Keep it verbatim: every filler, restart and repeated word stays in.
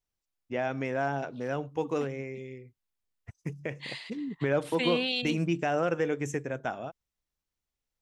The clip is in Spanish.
Ya me da, me da un poco de, me da un poco de Sí, indicador de lo que se trataba.